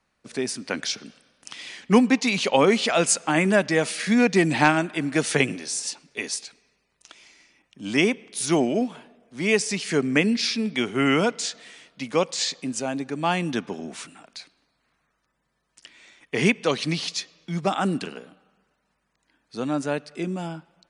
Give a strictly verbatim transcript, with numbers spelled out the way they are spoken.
Auf diesem Dankeschön. Nun bitte ich euch als einer, der für den Herrn im Gefängnis ist. Lebt so, wie es sich für Menschen gehört, die Gott in seine Gemeinde berufen hat. Erhebt euch nicht über andere, sondern seid immer